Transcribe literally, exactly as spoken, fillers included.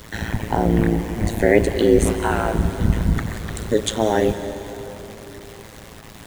Um, the first is um, the toy